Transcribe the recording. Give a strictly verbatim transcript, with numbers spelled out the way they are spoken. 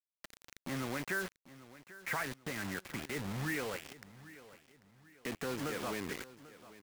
in the winter, in the winter, try to stay on your feet. It really, it really, it really, it does get windy.